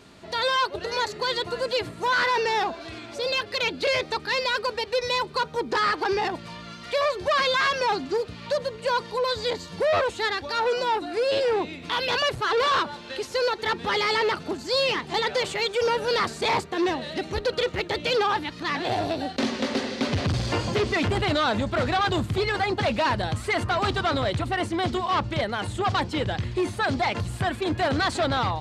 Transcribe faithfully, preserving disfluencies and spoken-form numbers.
Tá louco? Tu umas coisas tudo de fora, meu. Você nem acredita, eu caí na água, eu bebi meio copo d'água, meu. Tinha uns boi lá, meu, do, tudo de óculos escuros, xará, carro novinho. A minha mãe falou que se eu não atrapalhar lá na cozinha, ela deixou ir de novo na cesta, meu. Depois do Trip oitenta e nove, é claro. Trip oitenta e nove, o programa do Filho da Empregada. Sexta, oito da noite, oferecimento O P na sua batida. E Sandeck, Surf Internacional.